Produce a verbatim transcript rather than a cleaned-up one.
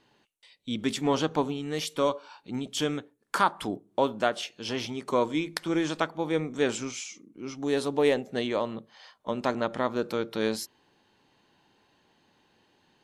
I być może powinieneś to niczym katu oddać rzeźnikowi, który, że tak powiem, wiesz, już, już mu jest obojętny i on, on tak naprawdę to, to jest